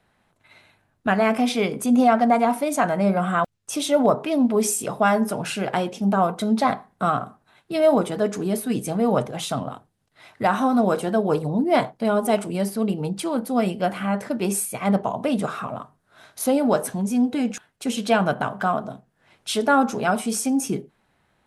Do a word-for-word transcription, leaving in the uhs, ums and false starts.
马上要开始今天要跟大家分享的内容哈。其实我并不喜欢总是哎听到征战啊，因为我觉得主耶稣已经为我得胜了。然后呢，我觉得我永远都要在主耶稣里面就做一个他特别喜爱的宝贝就好了。所以我曾经对主就是这样的祷告的，直到主要去兴起。